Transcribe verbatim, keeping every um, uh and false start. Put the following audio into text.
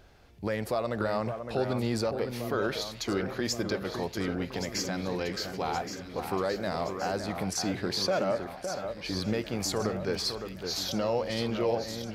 Laying flat on the ground, pull the knees up at first. To increase the difficulty, we can extend the legs flat. But for right now, as you can see her setup, she's making sort of this snow angel